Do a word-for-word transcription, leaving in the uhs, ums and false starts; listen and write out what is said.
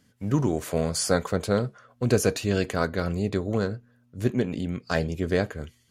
Dudo von Saint-Quentin und der Satiriker Garnier de Rouen widmeten ihm einige Werke.